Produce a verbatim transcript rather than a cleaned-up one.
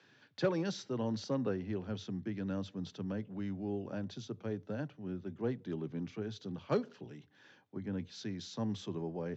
telling us that on Sunday he'll have some big announcements to make. We will anticipate that with a great deal of interest, and hopefully we're going to see some sort of a way